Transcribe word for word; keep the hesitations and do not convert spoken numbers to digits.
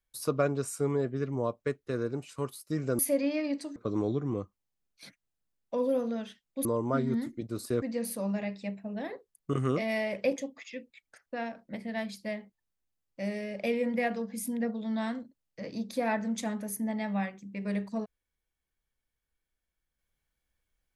Shorts'a bence sığmayabilir, muhabbet de edelim. Shorts değil de Seriyi YouTube yapalım, olur mu? olur olur. Bu hı Normal hı. YouTube videosu yap. Videosu olarak yapalım. Hı hı. Ee, en çok küçük kısa mesela işte e, evimde ya da ofisimde bulunan e, ilk yardım çantasında ne var gibi böyle kolay